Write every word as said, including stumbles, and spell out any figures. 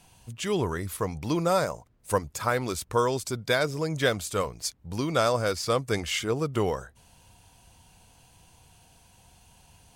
Jewelry from Blue Nile. From timeless pearls to dazzling gemstones, Blue Nile has something she'll adore.